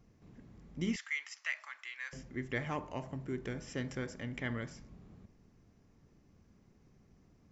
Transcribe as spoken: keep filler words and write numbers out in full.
These screens stack containers with the help of computers, sensors and cameras.